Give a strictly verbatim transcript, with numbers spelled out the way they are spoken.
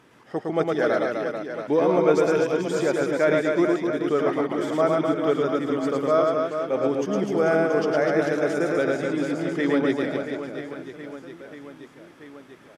حکومت یاران بو اما بستجدو سیاستکاری کورد دکتور محمد عثمان و دکتور لطیف مصطفى و بو چون خوان روشنایی دخل سر برزیل زمین پیوندی کرد.